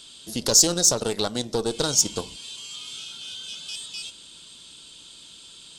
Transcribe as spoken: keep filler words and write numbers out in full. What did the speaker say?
Modificaciones al reglamento de tránsito.